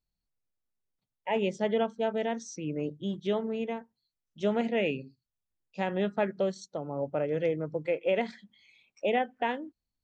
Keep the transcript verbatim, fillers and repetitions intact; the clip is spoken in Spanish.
Ay, esa yo la fui a ver al cine y yo, mira, yo me reí, que a mí me faltó estómago para yo reírme, porque era, era tan